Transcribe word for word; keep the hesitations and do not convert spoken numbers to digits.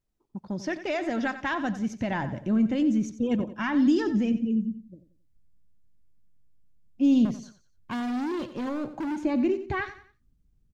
Com certeza, eu já estava desesperada. Eu entrei em desespero, ali eu entrei em desespero. Isso. Aí eu comecei a gritar.